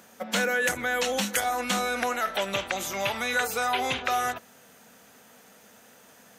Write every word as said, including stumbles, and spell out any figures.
Pero ella me busca una demonia cuando con su amiga se juntan.